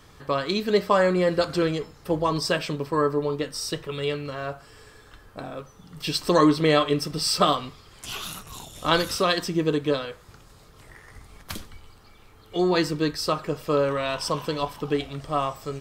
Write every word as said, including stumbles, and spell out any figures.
But even if I only end up doing it for one session before everyone gets sick of me and uh, uh, just throws me out into the sun, I'm excited to give it a go. Always a big sucker for uh, something off the beaten path, and